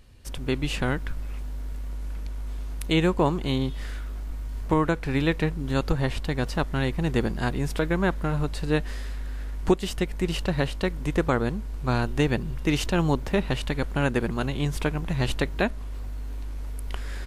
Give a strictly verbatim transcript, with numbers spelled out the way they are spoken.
Baby shirt. এইরকম এই product related যত হ্যাশট্যাগ আছে আপনারা এখানে দেবেন। আর ইনস্টাগ্রামে আপনারা হচ্ছে যে পঁচিশ থেকে তিরিশটা হ্যাশট্যাগ দিতে পারবেন বা দেবেন, তিরিশটার মধ্যে হ্যাশট্যাগ আপনারা দেবেন, মানে ইনস্টাগ্রামটা হ্যাশট্যাগটা